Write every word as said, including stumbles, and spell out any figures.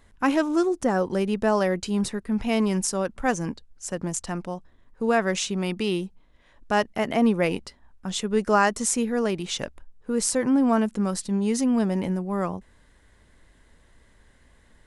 "I have little doubt Lady Bellair deems her companion so at present," said Miss Temple, "whoever she may be. But, at any rate, I shall be glad to see her ladyship, who is certainly one of the most amusing women in the world."